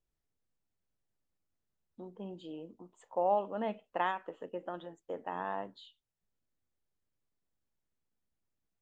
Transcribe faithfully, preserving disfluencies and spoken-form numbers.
Entendi. Um psicólogo, né, que trata essa questão de ansiedade.